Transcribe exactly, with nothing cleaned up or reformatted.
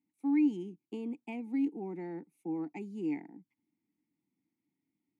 free in every order for a year.